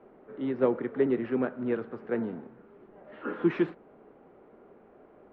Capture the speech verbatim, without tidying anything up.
и за укрепление режима нераспространения. Существует